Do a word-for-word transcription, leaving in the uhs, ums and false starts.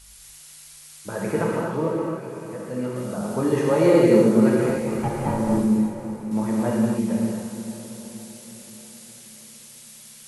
بعد كده حطوا لك الحته دي بقى كل شويه يزودوا لك مهمات جديده.